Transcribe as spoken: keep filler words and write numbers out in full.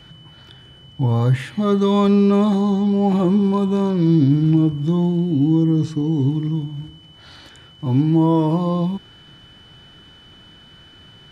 وأشهد أن محمدا عبده ورسوله أما